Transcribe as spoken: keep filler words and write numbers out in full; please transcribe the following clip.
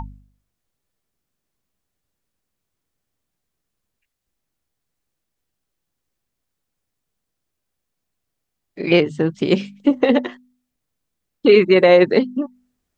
Eso sí. Sí, sí era ese.